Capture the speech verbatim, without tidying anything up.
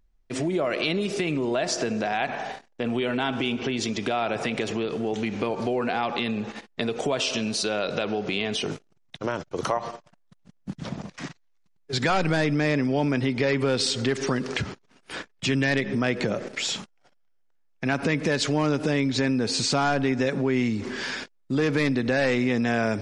If we are anything less than that, then we are not being pleasing to God, I think, as we'll, we'll be borne out in, in the questions uh, that will be answered. Amen. Brother Carl. As God made man and woman, he gave us different genetic makeups. And I think that's one of the things in the society that we live in today. And uh,